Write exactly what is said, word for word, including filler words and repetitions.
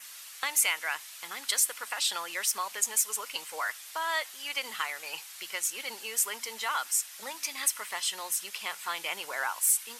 I'm Sandra, and I'm just the professional your small business was looking for. But you didn't hire me because you didn't use LinkedIn Jobs. LinkedIn has professionals you can't find anywhere else,